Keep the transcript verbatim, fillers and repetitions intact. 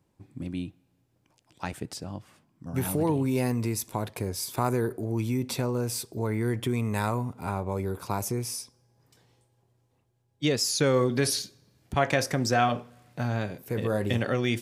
maybe life itself, morality. Before we end this podcast, Father, will you tell us what you're doing now uh, about your classes? Yes, so this podcast comes out uh, February. in early